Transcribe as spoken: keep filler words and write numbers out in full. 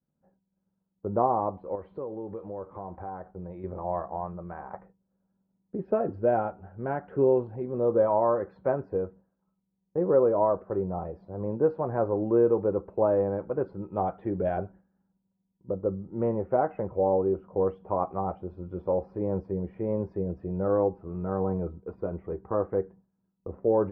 The knobs are still a little bit more compact than they even are on the Mac. Besides that, Mac tools, even though they are expensive, they really are pretty nice. I mean, this one has a little bit of play in it, but it's not too bad. But the manufacturing quality is, of course, top-notch. This is just all C N C machines, C N C knurled, so the knurling is essentially perfect. The forging